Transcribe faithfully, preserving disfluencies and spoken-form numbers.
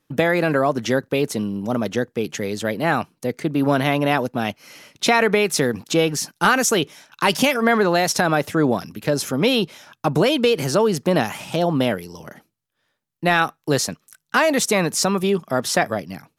buried under all the jerkbaits in one of my jerkbait trays right now. There could be one hanging out with my chatterbaits or jigs. Honestly, I can't remember the last time I threw one, because for me, a blade bait has always been a Hail Mary lure. Now, listen, I understand that some of you are upset right now.